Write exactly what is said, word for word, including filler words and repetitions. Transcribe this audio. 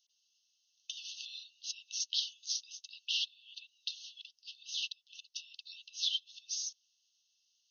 Fortsatzkiels ist entscheidend für die Kursstabilität eines Schiffes.